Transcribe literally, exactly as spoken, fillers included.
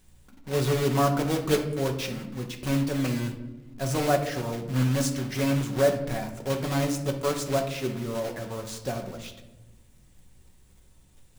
was a remarkable good fortune which came to me as a lecturer when Mister James Redpath organized the first lecture bureau ever established.